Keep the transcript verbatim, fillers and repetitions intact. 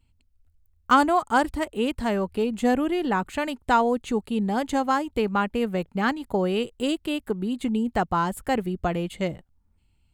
આનો અર્થ એ થયો કે જરૂરી લાક્ષણિકતાઓ ચૂકી ન જવાય તે માટે વૈજ્ઞાનિકોએ એક એક બીજની તપાસ કરવી પડે છે.